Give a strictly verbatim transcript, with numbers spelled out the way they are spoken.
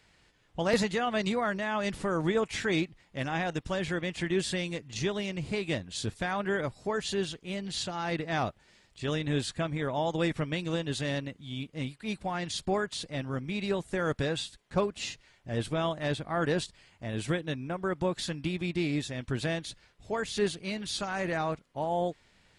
Well, ladies and gentlemen, you are now in for a real treat, and I have the pleasure of introducing Jillian Higgins, the founder of Horses Inside Out. Jillian, who's come here all the way from England, is an equine sports and remedial therapist, coach, as well as artist, and has written a number of books and D V Ds and presents Horses Inside Out all